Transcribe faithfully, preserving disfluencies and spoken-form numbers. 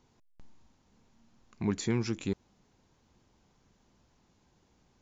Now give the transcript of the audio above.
мультфильм жуки